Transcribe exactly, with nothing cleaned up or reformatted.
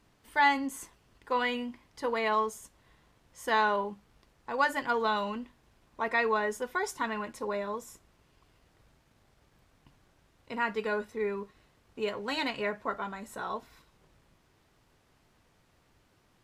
friends going to Wales, so I wasn't alone like I was the first time I went to Wales and had to go through the Atlanta airport by myself.